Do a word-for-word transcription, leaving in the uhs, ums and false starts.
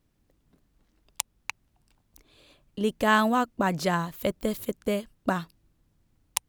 Lika an wakpa ja fete-fete kpa.